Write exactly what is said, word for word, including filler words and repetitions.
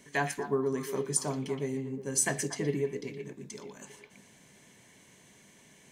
That's what we're really focused on, given the sensitivity of the data that we deal with.